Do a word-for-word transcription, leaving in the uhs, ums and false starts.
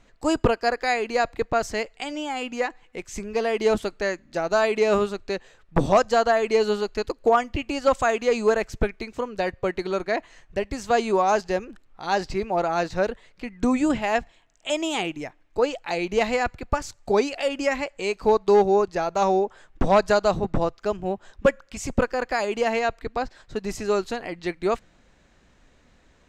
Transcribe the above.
कोई प्रकार का आइडिया आपके पास है, एनी आइडिया, एक सिंगल आइडिया हो सकता है, ज़्यादा आइडिया हो सकते हैं, बहुत ज़्यादा आइडियाज हो सकते हैं, तो quantities of idea you are expecting from that particular guy, that is why you asked him asked him और आस्क्ड हर कि do you have any idea, कोई आइडिया है आपके पास, कोई आइडिया है, एक हो, दो हो, ज़्यादा हो, बहुत ज़्यादा हो, बहुत कम हो, बट किसी प्रकार का आइडिया है आपके पास, so this is also an adjective of